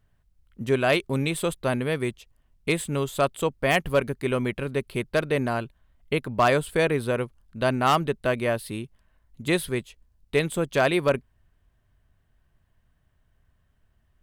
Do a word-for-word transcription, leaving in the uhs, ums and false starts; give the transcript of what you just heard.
ਜੁਲਾਈ ਉੱਨੀ ਸੌ ਸਤੱਨਵੇਂ ਵਿੱਚ, ਇਸ ਨੂੰ ਸੱਤ ਸੌ ਪੈਂਹਠ ਵਰਗ ਕਿਲੋਮੀਟਰ ਦੇ ਖੇਤਰ ਦੇ ਨਾਲ ਇੱਕ ਬਾਇਓਸਫੀਅਰ ਰਿਜ਼ਰਵ ਦਾ ਨਾਮ ਦਿੱਤਾ ਗਿਆ ਸੀ, ਜਿਸ ਵਿੱਚ ਤਿੰਨ ਸੌ ਚਾਲ੍ਹੀ ਵਰਗ